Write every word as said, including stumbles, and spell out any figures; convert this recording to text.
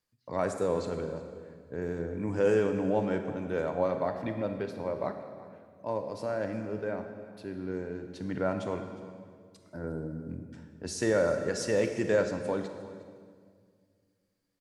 rejse der også at være. Øh, nu havde jeg jo Nora med på den der højre bak, fordi hun er den bedste højre bak, og, og så er jeg hende med der til, øh, til mit verdenshold. Øh, jeg, ser, jeg ser ikke det der, som folk